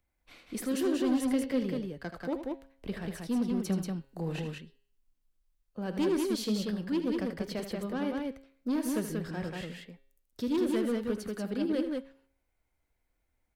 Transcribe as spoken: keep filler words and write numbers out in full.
И служу уже несколько лет, как поп приходским людям Гожий. Лады у священника были, как это часто бывает, не особенно хорошие. Кирилл завел против Гаврилы